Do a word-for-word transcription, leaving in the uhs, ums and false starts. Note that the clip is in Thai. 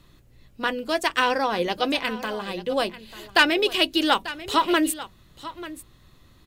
มันก็จะอร่อยแล้วก็ไม่อันตรายด้วยแต่ไม่มีใครกินหรอกเพราะมันเพราะมัน